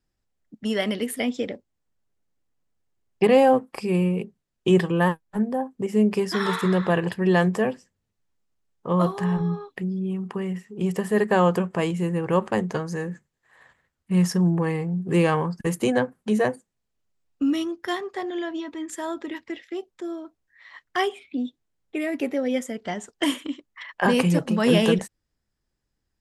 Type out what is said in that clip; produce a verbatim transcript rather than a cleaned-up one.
Vida en el extranjero. Creo que Irlanda, dicen que es un destino para los freelancers, o Oh, también pues, y está cerca a otros países de Europa, entonces es un buen, digamos, destino, quizás. me encanta, no lo había pensado, pero es perfecto. Ay, sí, creo que te voy a hacer caso. De Ok, hecho, ok, voy a ir entonces.